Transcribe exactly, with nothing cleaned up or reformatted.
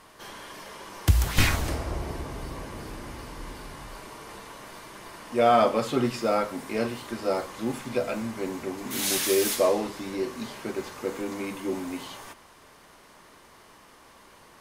Ja, was soll ich sagen? Ehrlich gesagt, so viele Anwendungen im Modellbau sehe ich für das Gravel Medium nicht.